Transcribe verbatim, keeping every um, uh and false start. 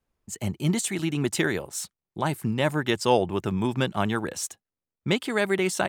and industry-leading materials, life never gets old with a movement on your wrist. Make your everyday